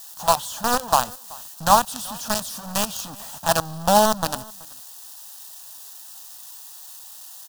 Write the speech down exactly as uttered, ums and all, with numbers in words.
across her life, not just a transformation at a moment of